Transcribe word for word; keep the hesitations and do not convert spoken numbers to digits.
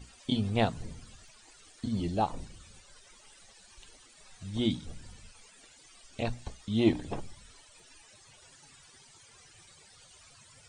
ingen, ila, J, ett hjul,